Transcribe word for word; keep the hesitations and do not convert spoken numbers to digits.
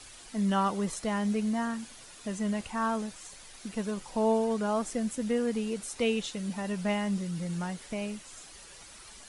And notwithstanding that, as in a callous, because of cold all sensibility its station had abandoned in my face,